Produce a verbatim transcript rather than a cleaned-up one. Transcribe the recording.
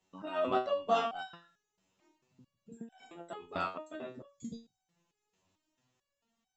Uh, matamba ka. Matamba ka pala to.